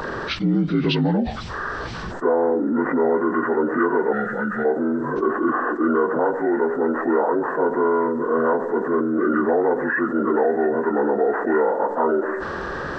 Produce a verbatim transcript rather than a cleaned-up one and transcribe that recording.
Stimmt, geht das immer noch? Ja, müssen wir heute differenzierter darauf antworten. Es ist in der Tat so, dass man früher Angst hatte, Herzpatienten in die Sauna zu schicken. Genauso hatte man aber auch früher Angst,